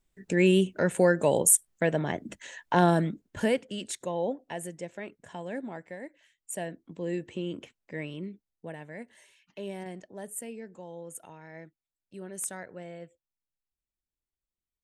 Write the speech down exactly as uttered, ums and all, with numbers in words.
three or four goals for the month. Um, put each goal as a different color marker. So blue, pink, green, whatever. And let's say your goals are, you want to start with